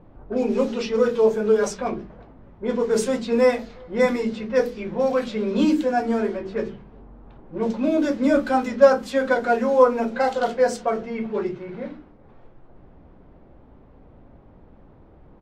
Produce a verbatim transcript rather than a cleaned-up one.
Unë nuk dëshiroj të ofendoj askënd. Mirë po besoj që ne jemi i qytet i vogël që njihen njëri me tjetrin. Nuk mundet një kandidat që ka kaluar në katër pesë parti politike